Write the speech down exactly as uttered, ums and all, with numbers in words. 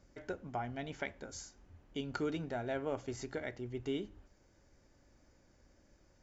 affected by many factors, including their level of physical activity,